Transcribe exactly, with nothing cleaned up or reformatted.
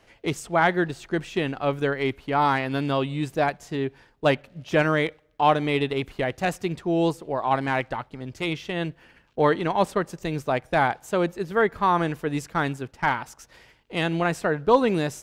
a Swagger description of their A P I, and then they'll use that to like generate automated A P I testing tools or automatic documentation, or you know all sorts of things like that. So it's it's very common for these kinds of tasks. And when I started building this,